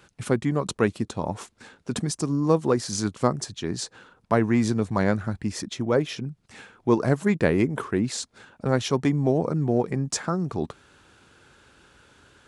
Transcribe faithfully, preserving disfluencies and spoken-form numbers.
if I do not break it off, that Mister Lovelace's advantages, by reason of my unhappy situation, will every day increase, and I shall be more and more entangled